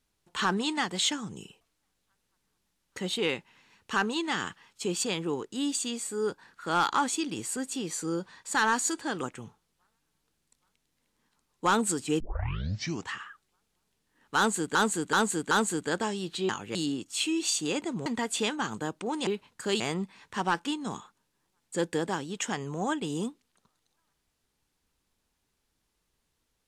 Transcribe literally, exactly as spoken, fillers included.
帕米娜的少女。可是帕米娜却陷入伊西斯和奥西里斯祭司萨拉斯特洛中。王子决定救他。王子王子王子王子得到一只鸟人以驱邪的魔，他前往的捕鸟可以帕帕基诺则得到一串魔铃。